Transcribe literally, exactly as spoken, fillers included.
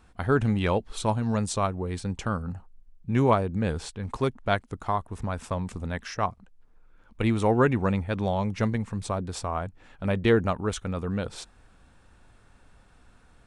I heard him yelp, saw him run sideways and turn, knew I had missed, and clicked back the cock with my thumb for the next shot. But he was already running headlong, jumping from side to side, and I dared not risk another miss.